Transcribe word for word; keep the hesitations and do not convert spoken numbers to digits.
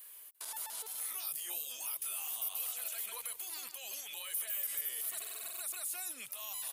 Radio Atlas ochenta y nueve punto uno F M presenta